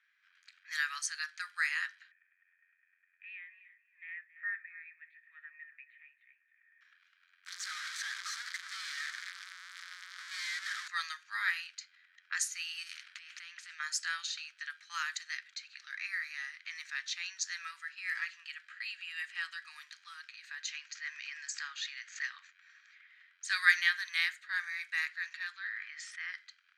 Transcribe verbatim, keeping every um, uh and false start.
And then I've also got the wrap. And nav primary, which is what I'm going to be changing. So if I click there, then over on the right, I see the things in my style sheet that apply to that particular area, and if I change them over here, I can get a preview of how they're going to look if I change them in the style sheet itself. So right now the nav primary background color is set